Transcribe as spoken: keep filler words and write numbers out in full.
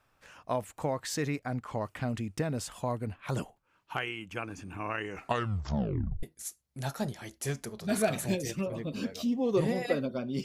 of Cork City and Cork County. Dennis Horgan, hello. Hi, Jonathan, how are you? I'm fine. 中に入ってるってことですか？キーボードの本体の中に